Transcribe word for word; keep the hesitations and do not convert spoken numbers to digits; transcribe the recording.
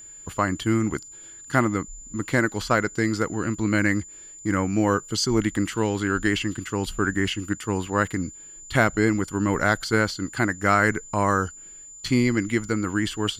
We're fine-tuned with kind of the mechanical side of things that we're implementing, you know, more facility controls, irrigation controls, fertigation controls, where I can tap in with remote access and kind of guide our team and give them the resources